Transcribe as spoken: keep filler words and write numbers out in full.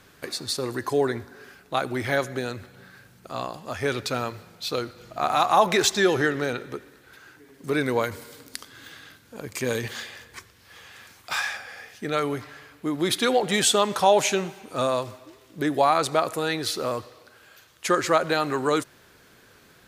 instead of recording like we have been uh, ahead of time. So I, I'll get still here in a minute, but but anyway, okay. You know, we we, we still want to use some caution, uh, be wise about things. Uh, church right down the road.